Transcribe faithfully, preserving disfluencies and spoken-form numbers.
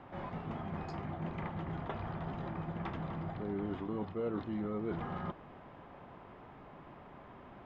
There's a little better view of it.